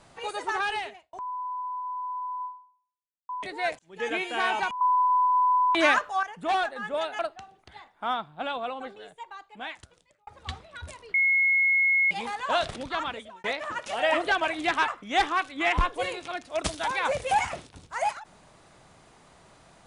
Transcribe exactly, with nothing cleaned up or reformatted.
को तो सुधारे। मुझे लगता है जो जो हाँ हेलो हेलो मैं तू क्या मारेगी मुझे? अरे तू क्या मारेगी? ये हाथ ये हाथ ये हाथ छोड़ दूंगा क्या?